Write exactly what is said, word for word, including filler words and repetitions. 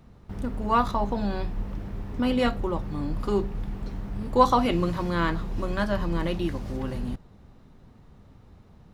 แต่กูว่าเขาคงไม่เรียกกูหรอกมึงคือกูว่าเขาเห็นมึงทำงานมึงน่าจะทำงานได้ดีกว่ากูอะไรเงี้ย